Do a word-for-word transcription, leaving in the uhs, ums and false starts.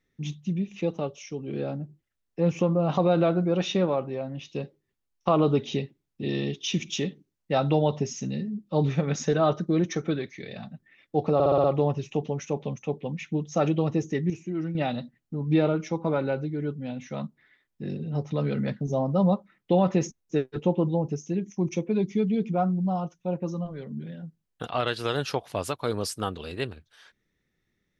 ciddi bir fiyat artışı oluyor yani. En son ben haberlerde bir ara şey vardı yani işte tarladaki e, çiftçi yani domatesini alıyor mesela artık böyle çöpe döküyor yani. O kadar domates toplamış toplamış toplamış. Bu sadece domates değil bir sürü ürün yani. Bu bir ara çok haberlerde görüyordum yani şu an e, hatırlamıyorum yakın zamanda ama domatesleri topladığı domatesleri full çöpe döküyor. Diyor ki ben bundan artık para kazanamıyorum diyor yani. Aracıların çok fazla koymasından dolayı değil mi?